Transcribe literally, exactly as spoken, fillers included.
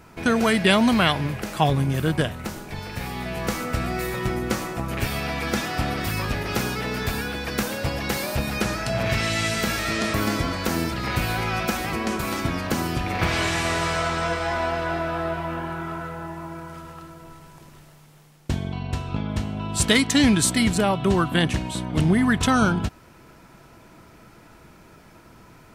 their way down the mountain, calling it a day. Stay tuned to Steve's Outdoor Adventures. When we return,